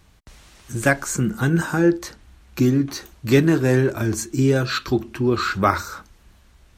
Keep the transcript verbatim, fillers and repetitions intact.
Sachsen-Anhalt gilt generell als eher strukturschwach.